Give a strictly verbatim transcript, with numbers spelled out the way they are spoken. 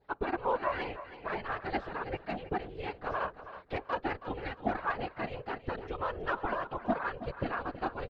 पर उन्होंने मैना अलैहिस्सलाम ने कहीं पर यह कहा कि अगर तुमने कुरान करीम का तर्जुमा न पढ़ा तो कुरान की तिलावत का कोई